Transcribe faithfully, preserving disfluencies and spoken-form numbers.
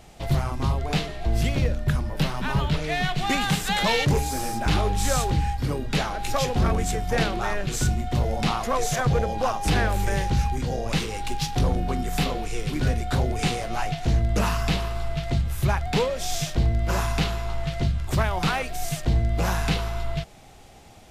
Around my way, yeah, come around my way. Beast Coast, no Joey, no doubt. I told him how we get down, man. Listen, we blow them out. Pro ever the Bucktown, man. We all here, get your dough when you flow here. We let it go here like blah. Flatbush, blah. Crown Heights.